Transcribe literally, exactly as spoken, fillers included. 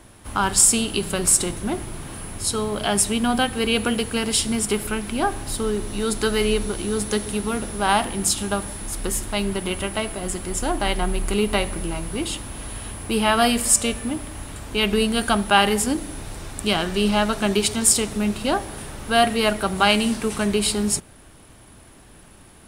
or C if else statement. So as we know that variable declaration is different here, so use the variable use the keyword var instead of specifying the data type, as it is a dynamically typed language. We have a if statement. We are doing a comparison. Yeah, we have a conditional statement here where we are combining two conditions.